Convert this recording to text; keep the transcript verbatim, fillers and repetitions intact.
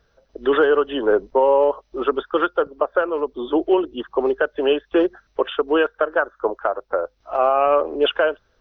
dużej rodziny, bo żeby skorzystać z basenu lub z ulgi w komunikacji miejskiej, potrzebuję stargarską kartę, a mieszkając